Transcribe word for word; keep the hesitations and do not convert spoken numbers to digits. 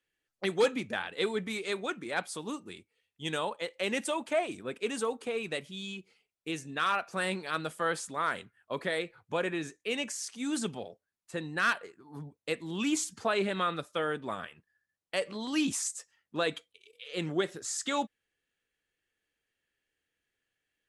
It would be bad. It would be, it would be absolutely, you know, and, and it's okay. Like, it is okay that he is not playing on the first line. Okay. But it is inexcusable to not at least play him on the third line, at least, like, and with skill